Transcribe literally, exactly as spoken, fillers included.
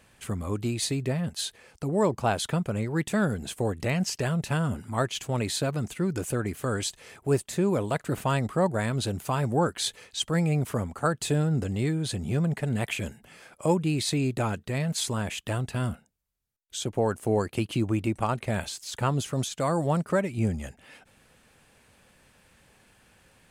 From O D C Dance, the world-class company returns for Dance Downtown, March twenty-seventh through the thirty-first, with two electrifying programs and five works, springing from cartoon, the news, and human connection. O D C dot dance slash downtown. Support for K Q E D podcasts comes from Star One Credit Union.